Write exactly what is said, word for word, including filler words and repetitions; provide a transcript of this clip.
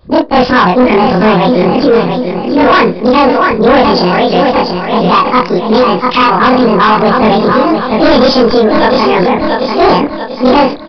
This very small, but incremental design rate, two reasons. Number one, because your attention, your attention, is that upkeep, maintenance, travel, all the things involved with the racing season, in addition to focus on your observer. Two, because